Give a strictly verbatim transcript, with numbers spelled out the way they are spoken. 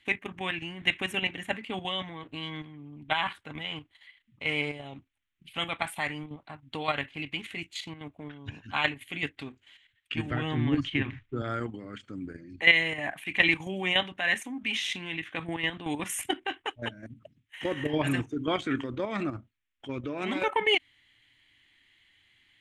foi pro bolinho. Depois eu lembrei, sabe o que eu amo em bar também? É, frango a passarinho. Adoro aquele bem fritinho com alho frito. Que Eu vai com amo música, aquilo. ah, eu gosto também. É, fica ali roendo, parece um bichinho, ele fica roendo o osso. Mas Codorna, eu você gosta de codorna? Codorna nunca comi.